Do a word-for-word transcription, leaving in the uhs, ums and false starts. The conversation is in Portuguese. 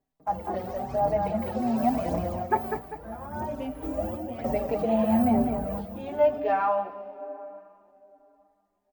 A distância ela é bem pequenininha mesmo. Ai, bem pequenininha mesmo. Bem pequenininha mesmo. Que legal.